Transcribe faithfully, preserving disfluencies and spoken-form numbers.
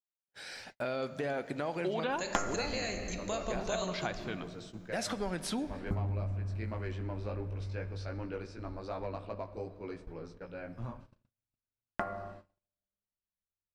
Äh, wer genau oder, oder einfach nur Scheißfilme. Das kommt noch hinzu.